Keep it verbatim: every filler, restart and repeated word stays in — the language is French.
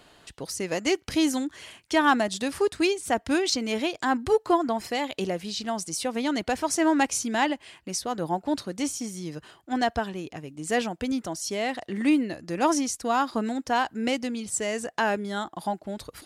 pour s'évader de prison. Car un match de foot, oui, ça peut générer un boucan d'enfer et la vigilance des surveillants n'est pas forcément maximale les soirs de rencontres décisives. On a parlé avec des agents pénitentiaires. L'une de leurs histoires remonte à mai deux mille seize à Amiens, rencontre